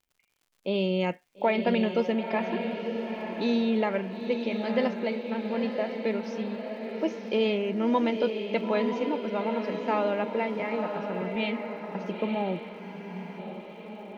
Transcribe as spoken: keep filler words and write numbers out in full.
eh, a cuarenta minutos de mi casa y la verdad de que no es de las playas más bonitas, pero sí, pues eh, en un momento te puedes decir, no, pues vámonos el sábado a la playa y la pasamos bien, así como